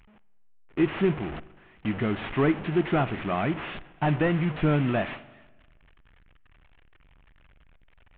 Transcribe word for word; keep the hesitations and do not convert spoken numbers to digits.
It's simple. You go straight to the traffic lights and then you turn left.